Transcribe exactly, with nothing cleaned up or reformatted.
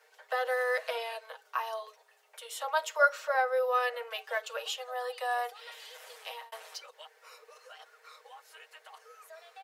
better, and I'll do so much work for everyone and make graduation really good. And